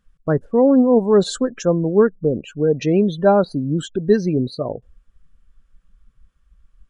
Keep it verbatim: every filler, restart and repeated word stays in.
by throwing over a switch on the workbench where James Darcy used to busy himself.